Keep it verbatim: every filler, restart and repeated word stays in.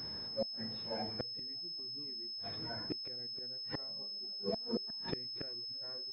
Ati “Ibihugu nk'ibi bigaragara nk'aho bitekanye kandi